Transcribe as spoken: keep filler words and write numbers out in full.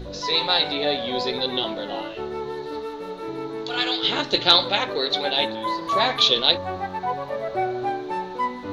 Same idea using the number line. But I don't have to count backwards when I do subtraction. I